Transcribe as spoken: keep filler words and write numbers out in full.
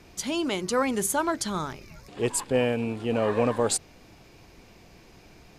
Entertainment during the summertime. It's been, you know, one of our